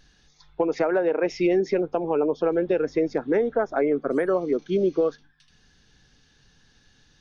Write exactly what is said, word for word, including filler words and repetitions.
Cuando se habla de residencia no estamos hablando solamente de residencias médicas, hay enfermeros, bioquímicos,